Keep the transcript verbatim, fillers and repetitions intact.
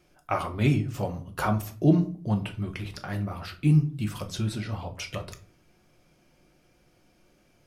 Armee vom Kampf um und möglichen Einmarsch in die französische Hauptstadt.